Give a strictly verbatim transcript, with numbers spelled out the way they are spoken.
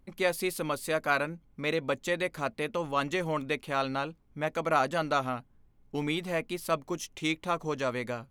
ਅਣਕਿਆਸੀ ਸਮੱਸਿਆ ਕਾਰਨ ਮੇਰੇ ਬੱਚੇ ਦੇ ਖਾਤੇ ਤੋਂ ਵਾਂਝੇ ਹੋਣ ਦੇ ਖਿਆਲ ਨਾਲ ਮੈਂ ਘਬਰਾ ਜਾਂਦਾ ਹਾਂ। ਉਮੀਦ ਹੈ ਕਿ ਸਭ ਕੁੱਝ ਠੀਕ ਠਾਕ ਹੋ ਜਾਵੇਗਾ।